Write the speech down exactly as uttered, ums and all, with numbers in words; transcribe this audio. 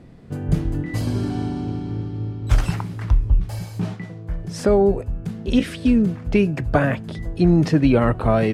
So, if you dig back into the archive